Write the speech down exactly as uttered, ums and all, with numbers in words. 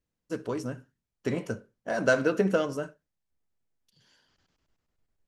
Depois, né? Trinta. É, deve deu trinta anos, né?